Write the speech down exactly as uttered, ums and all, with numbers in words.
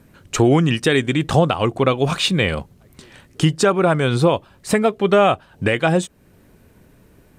좋은 일자리들이 더 나올 거라고 확신해요. 깃잡을 하면서 생각보다 내가 할 수